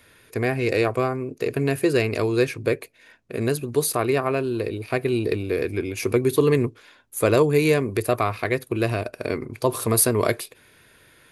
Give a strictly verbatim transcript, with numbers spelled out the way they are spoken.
اجتماعي هي هي عبارة عن تقريبا نافذة يعني، أو زي شباك الناس بتبص عليه على ال- الحاجة اللي الشباك بيطل منه. فلو هي بتابعة حاجات كلها أم، طبخ مثلا وأكل،